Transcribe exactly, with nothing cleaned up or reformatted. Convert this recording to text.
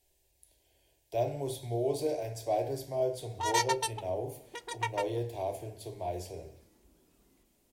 Dann muss Mose ein zweites Mal zum Horeb hinauf, um neue Tafeln zu meißeln.